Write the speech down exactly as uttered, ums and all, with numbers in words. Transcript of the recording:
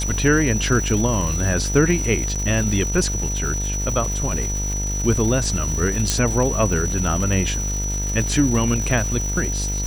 Presbyterian Church alone has thirty-eight and the Episcopal Church about twenty, with a less number in several other denominations, and two Roman Catholic priests.